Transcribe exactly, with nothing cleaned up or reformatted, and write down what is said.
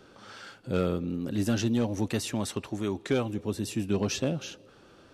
Euh, les ingénieurs ont vocation à se retrouver au cœur du processus de recherche.